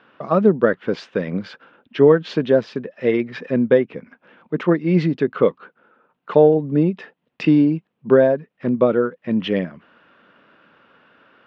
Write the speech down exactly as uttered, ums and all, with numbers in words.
For other breakfast things, George suggested eggs and bacon, which were easy to cook, cold meat, tea, bread and butter, and jam.